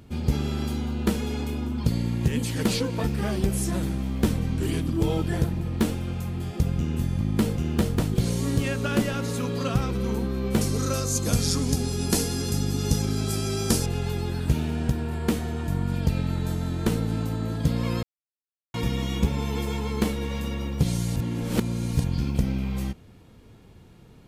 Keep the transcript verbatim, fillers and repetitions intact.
Ведь хочу покаяться перед Богом, не да я всю правду расскажу.